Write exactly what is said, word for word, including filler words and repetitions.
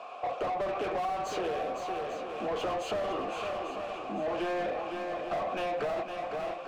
अक्टूबर के बाद से मुसलसल मुझे अपने घर